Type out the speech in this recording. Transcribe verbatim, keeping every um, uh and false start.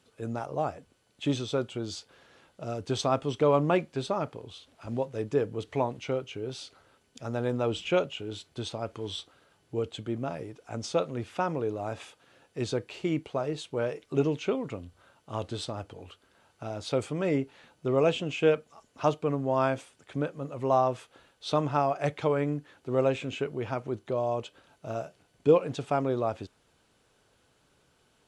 in that light. Jesus said to his uh, disciples, go and make disciples. And what they did was plant churches, and then in those churches, disciples were to be made. And certainly family life is a key place where little children are discipled. Uh, so for me, the relationship, husband and wife, the commitment of love, somehow echoing the relationship we have with God, uh, built into family life is